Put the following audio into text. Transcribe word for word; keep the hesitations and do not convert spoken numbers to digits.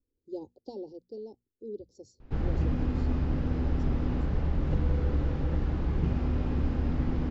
Ja tällä hetkellä yhdeksäs vuosi.